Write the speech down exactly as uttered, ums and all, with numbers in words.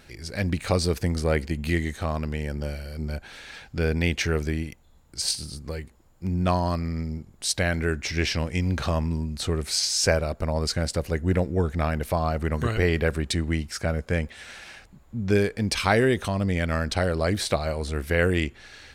And because of things like the gig economy and the and the the nature of the like non-standard traditional income sort of setup and all this kind of stuff, like we don't work nine to five, we don't get right. paid every two weeks kind of thing. The entire economy and our entire lifestyles are very